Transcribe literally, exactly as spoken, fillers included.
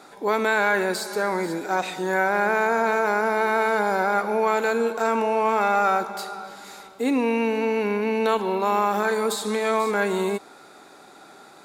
وما يستوي الأحياء ولا الأموات إن الله يسمع من